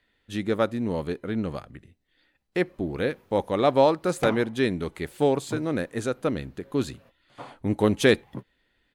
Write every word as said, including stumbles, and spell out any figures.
gigawatt di nuove rinnovabili. Eppure, poco alla volta sta emergendo che forse non è esattamente così. Un concetto